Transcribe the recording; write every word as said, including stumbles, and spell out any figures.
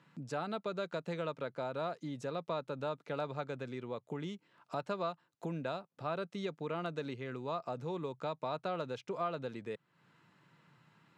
ಜಾನಪದ ಕಥೆಗಳ ಪ್ರಕಾರ, ಈ ಜಲಪಾತದ ಕೆಳಭಾಗದಲ್ಲಿರುವ ಕುಳಿ ಅಥವಾ ಕುಂಡ ಭಾರತೀಯ ಪುರಾಣದಲ್ಲಿ ಹೇಳುವ ಅಧೋಲೋಕ ಪಾತಾಳದಷ್ಟು ಆಳದಲ್ಲಿದೆ.